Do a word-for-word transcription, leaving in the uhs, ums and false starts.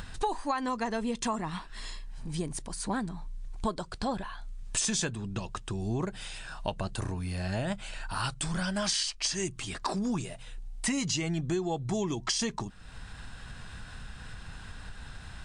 Puchła noga do wieczora, więc posłano po doktora. Przyszedł doktór, opatruje, a tu rana szczypie, kłuje. Tydzień było bólu, krzyku.